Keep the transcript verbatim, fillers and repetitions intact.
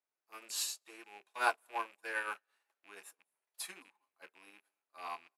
unstable platform there with two, I believe, um,